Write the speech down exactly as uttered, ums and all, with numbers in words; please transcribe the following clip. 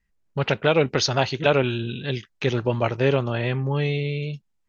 Muestra claro el personaje, claro, el, el que el bombardero no es muy,